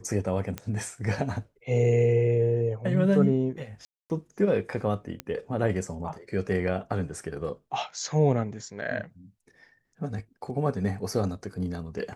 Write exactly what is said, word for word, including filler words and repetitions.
告げたわけなんですが、えー、いまだに、本当に。えーとっては関わっていて、まあ、来月もまたあ、行く予定があるんですけれど、あ、そうなんですうんうね。んまあね、ここまでね、お世話になった国なので、